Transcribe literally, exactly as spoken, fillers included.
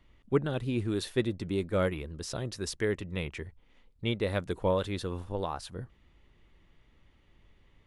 Would not he who is fitted to be a guardian, besides the spirited nature, need to have the qualities of a philosopher?